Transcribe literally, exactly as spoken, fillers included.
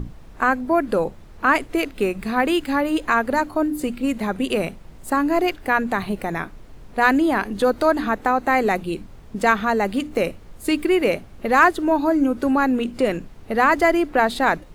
ᱟᱠᱵᱚᱨ ᱫᱚ ᱟᱡ ᱛᱮᱫ ᱜᱮ ᱜᱷᱟᱹᱲᱤ ᱜᱷᱟᱹᱲᱤ ᱟᱜᱽᱨᱟ ᱠᱷᱚᱱ ᱥᱤᱠᱨᱤ ᱫᱷᱟᱹᱵᱤᱡ ᱮ ᱥᱟᱸᱜᱷᱟᱨᱮᱫ ᱠᱟᱱ ᱛᱟᱦᱮᱸ ᱠᱟᱱᱟ ᱨᱟᱹᱱᱤᱭᱟᱜ ᱡᱚᱛᱚᱱ ᱦᱟᱛᱟᱣ ᱛᱟᱭ ᱞᱟᱹᱜᱤᱫ, ᱡᱟᱦᱟᱸ ᱞᱟᱹᱜᱤᱫ ᱛᱮ ᱥᱤᱠᱨᱤ ᱨᱮ ᱨᱟᱡᱽᱢᱚᱦᱚᱞ ᱧᱩᱛᱩᱢᱟᱱ ᱢᱤᱫᱴᱟᱝ ᱨᱟᱡᱽᱟᱹᱨᱤ ᱯᱨᱟᱥᱟᱫᱽ